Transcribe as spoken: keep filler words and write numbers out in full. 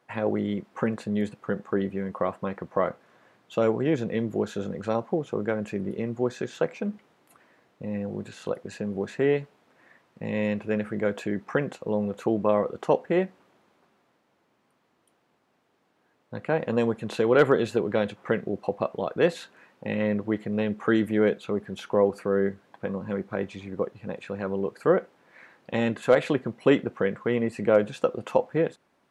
how we print and use the print preview in CraftMaker Pro. So we'll use an invoice as an example. So we'll go into the invoices section and we'll just select this invoice here, and then if we go to print along the toolbar at the top here, okay, and then we can see whatever it is that we're going to print will pop up like this, and we can then preview it, so we can scroll through, depending on how many pages you've got, you can actually have a look through it. And to actually complete the print, we need to go just up the top here,